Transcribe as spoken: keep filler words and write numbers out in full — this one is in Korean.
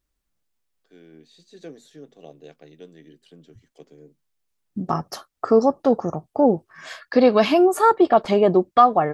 그 실질적인 수익은 더 난다. 약간 이런 얘기를 들은 적이 있거든. 맞아. 그것도 그렇고, 그리고 행사비가 되게 높다고